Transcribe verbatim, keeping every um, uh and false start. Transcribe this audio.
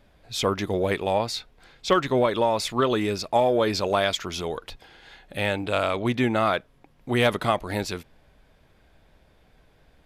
surgical weight loss. Surgical weight loss really is always a last resort, and uh, we do not, we have a comprehensive